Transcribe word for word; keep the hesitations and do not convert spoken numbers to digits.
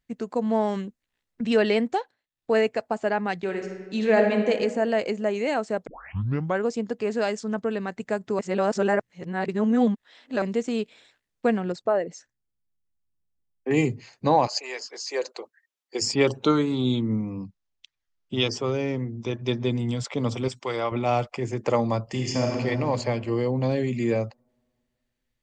actitud como violenta puede ca- pasar a mayores. Y realmente esa la- es la idea. O sea, sin embargo, siento que eso es una problemática actual. Se lo da solar, la gente sí, bueno, los padres. Sí, no, así es, es cierto. Es cierto y, mm, y eso de, de, de- de niños que no se les puede hablar, que se traumatizan, que no, o sea, yo veo una debilidad